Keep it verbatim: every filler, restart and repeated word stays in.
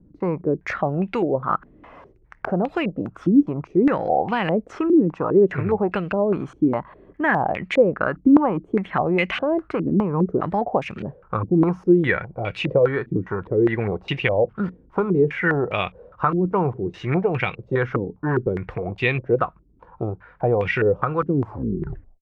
这个程度哈，可能会比仅仅只有外来侵略者这个程度会更高一些。那这个丁外期条约它这个内容主要包括什么呢？啊，顾名思义啊，啊，七条约就是条约一共有七条，嗯，分别是啊，韩国政府行政上接受日本统监指导，嗯，还有是韩国政府